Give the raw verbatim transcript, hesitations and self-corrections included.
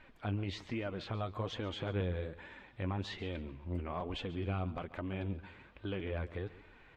amnistia bezalako zeo zer eman zien. Hauek dira barkamen legeak, ez?